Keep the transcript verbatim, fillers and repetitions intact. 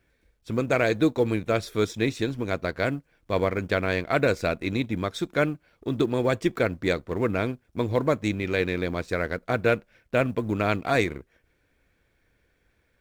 Sementara itu, komunitas First Nations mengatakan bahwa rencana yang ada saat ini dimaksudkan untuk mewajibkan pihak berwenang menghormati nilai-nilai masyarakat adat dan penggunaan air.